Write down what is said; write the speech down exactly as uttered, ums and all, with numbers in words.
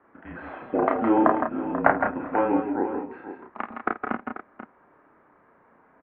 So you'll, you'll look at the final product.